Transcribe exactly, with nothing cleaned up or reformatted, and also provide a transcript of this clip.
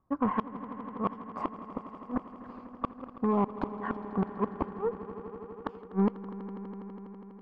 rất là hay. Nhà